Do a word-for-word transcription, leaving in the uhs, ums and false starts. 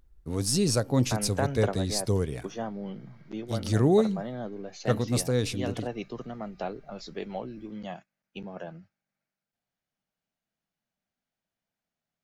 Вот здесь закончится вот эта история. И герой, как вот в настоящем детективе.